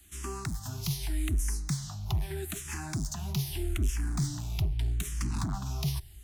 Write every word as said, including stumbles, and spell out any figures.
streets where the past and future